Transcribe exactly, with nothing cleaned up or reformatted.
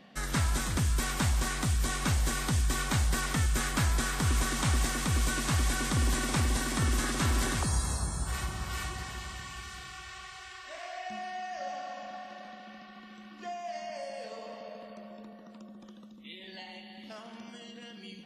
Like, come to me.